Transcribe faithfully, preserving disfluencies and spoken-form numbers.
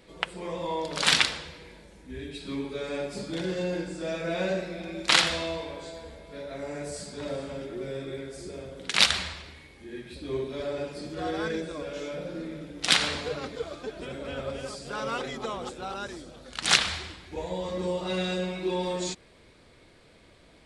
یک دوقت به زرنی داشت به اسکر برسد یک دوقت به زرنی داشت زرنی داشت زرنی با دو انگشت